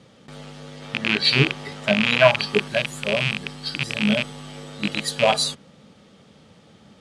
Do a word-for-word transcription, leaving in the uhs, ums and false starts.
Le jeu est un mélange de plates-forme, de shoot'em up et d'exploration.